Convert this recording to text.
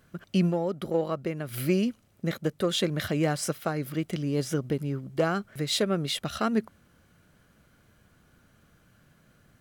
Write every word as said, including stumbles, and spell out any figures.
אמו דרורה בן אבי, נכדתו של מחיי השפה העברית אליעזר בן יהודה, ושם המשפחה